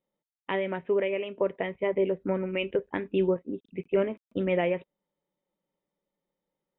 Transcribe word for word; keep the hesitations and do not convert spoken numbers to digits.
Además subraya la importancia de los monumentos antiguos, inscripciones y medallas.